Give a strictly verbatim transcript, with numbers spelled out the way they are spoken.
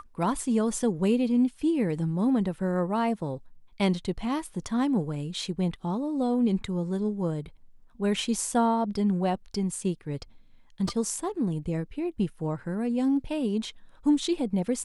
Graciosa waited in fear the moment of her arrival, and to pass the time away she went all alone into a little wood, where she sobbed and wept in secret, until suddenly there appeared before her a young page whom she had never